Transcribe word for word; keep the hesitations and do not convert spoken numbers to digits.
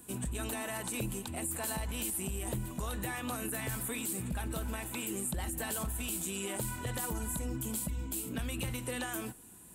Young guy that jiggy, escalade easy, yeah. Gold diamonds, I am freezing. Can't touch my feelings, lifestyle on Fiji, yeah. Let that one sink in. Now me get it, tell 'em.